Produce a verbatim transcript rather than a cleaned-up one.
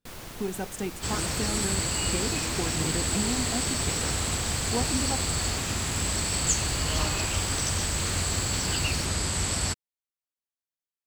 who is Upstate's heart failure care coordinator and educator. Welcome to the